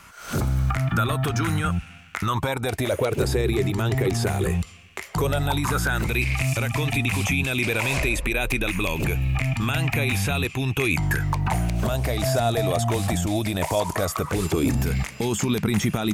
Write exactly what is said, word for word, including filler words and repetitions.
Dall'otto giugno non perderti la quarta serie di Manca il sale. Con Annalisa Sandri, racconti di cucina liberamente ispirati dal blog manca il sale punto it. Manca il sale lo ascolti su udine podcast punto it o sulle principali